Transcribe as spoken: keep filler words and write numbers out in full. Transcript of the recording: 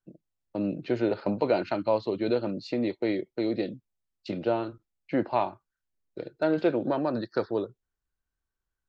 嗯，就是很不敢上高速，觉得很心里会会有点紧张、惧怕。对，但是这种慢慢的就克服了。